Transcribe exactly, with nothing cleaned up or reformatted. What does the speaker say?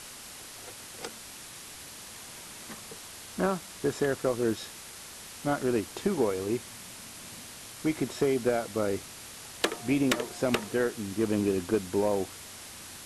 Now, this air filter is not really too oily. We could save that by beating out some dirt and giving it a good blow